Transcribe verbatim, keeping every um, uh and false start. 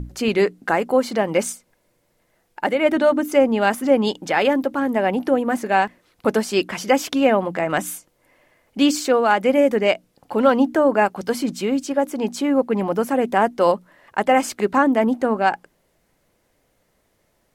チール外交手段です。アデレード動物園にはすでにジャイアントパンダがにとういますが、今年貸し出し期限を迎えます。リー首相はアデレードで、このにとうが今年じゅういちがつに中国に戻された後、新しくパンダにとうが